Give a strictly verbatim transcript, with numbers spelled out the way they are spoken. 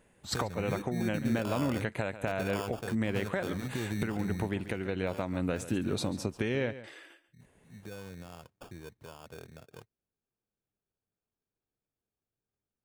skapa relationer mellan olika karaktärer och med dig själv, beroende på vilka du väljer att använda i strider och sånt. Så att det är...